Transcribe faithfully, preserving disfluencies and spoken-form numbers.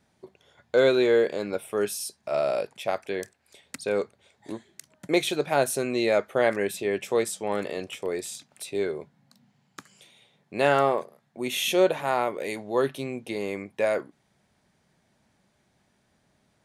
earlier in the first uh, chapter. So make sure to pass in the uh, parameters here, choice one and choice two. Now we should have a working game that